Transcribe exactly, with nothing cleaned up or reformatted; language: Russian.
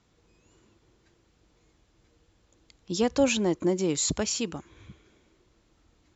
я тоже на это надеюсь спасибо